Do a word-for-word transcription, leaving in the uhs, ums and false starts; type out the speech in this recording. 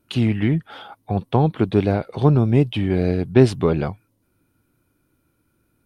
qui eut lieu en temple de la renommée du baseball.